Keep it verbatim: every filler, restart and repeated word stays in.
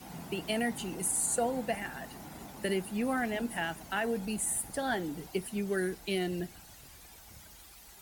The energy is so bad that if you are an empath, I would be stunned if you were in